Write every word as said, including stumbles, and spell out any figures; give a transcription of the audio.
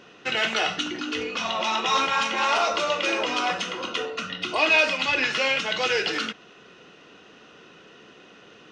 Honor somebody say na college.